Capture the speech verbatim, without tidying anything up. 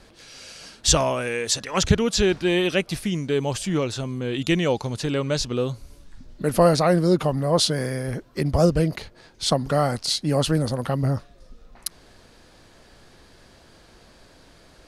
Så, øh, så det er også kado til et øh, rigtig fint øh, Mors Thy-hold, som øh, igen i år kommer til at lave en masse ballade. Men for jeres egen vedkommende også øh, en bred bænk, som gør, at I også vinder sådan nogle kampe her.